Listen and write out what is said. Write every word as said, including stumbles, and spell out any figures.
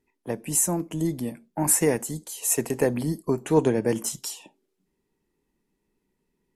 La puissante ligue hanséatique s'est établie autour de la Baltique.